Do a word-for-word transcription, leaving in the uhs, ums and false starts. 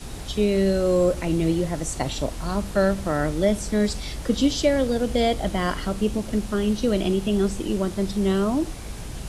to, I know you have a special offer for our listeners. Could you share a little bit about how people can find you and anything else that you want them to know?